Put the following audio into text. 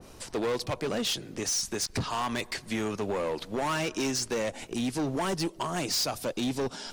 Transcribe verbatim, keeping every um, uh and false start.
for the world's population, this, this karmic view of the world. Why is there evil? Why do I suffer evil?